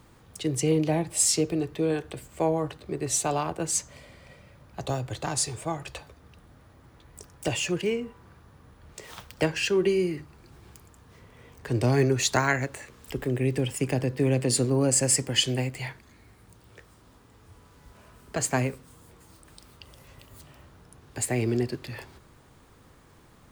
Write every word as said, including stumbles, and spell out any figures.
Den sehen lärt sieben natuurlijk fort met de saladas a to bertasin fort. Da shuri, da shuri. Këndojnë ushtarët, duke ngritur thikat e tyre vezulluese si përshëndetje. Pastaj, pastaj jemi ne të dy.